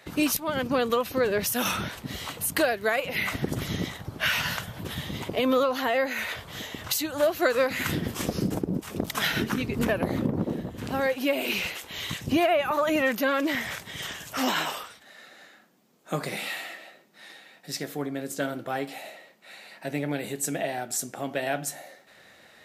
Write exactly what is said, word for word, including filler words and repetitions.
Each one I'm going a little further, so it's good, right? Aim a little higher, shoot a little further. Keep getting better. All right, yay. Yay, all eight are done. Wow. Okay, I just got forty minutes done on the bike. I think I'm gonna hit some abs, some pump abs.